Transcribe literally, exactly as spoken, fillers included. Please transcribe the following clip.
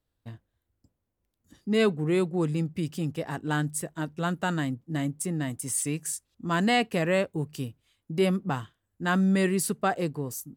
n'egwuregwu Olimpik nke Atlanta, Atlanta nineteen ninety-six ma na-ekere òkè dị mkpa na mmeri Super Eagles